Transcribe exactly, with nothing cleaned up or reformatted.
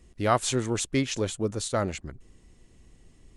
The officers were speechless with astonishment.